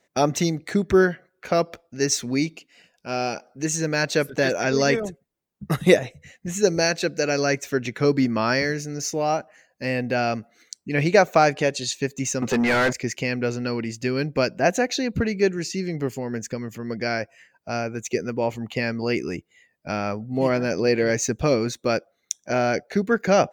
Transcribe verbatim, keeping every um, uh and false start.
I'm Team Cooper Kupp this week. Uh, this is a matchup that I liked. Yeah, this is a matchup that I liked for Jakobi Meyers in the slot. And, um, you know, he got five catches, fifty-something yards because Cam doesn't know what he's doing. But that's actually a pretty good receiving performance coming from a guy uh, that's getting the ball from Cam lately. Uh, more on that later, I suppose. But uh, Cooper Kupp,